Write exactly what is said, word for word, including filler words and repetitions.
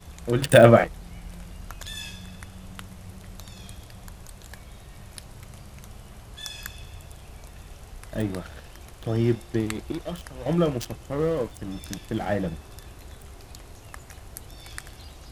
قلت ابعد. ايوه. طيب ايه اشهر عملة مسطرة في في العالم؟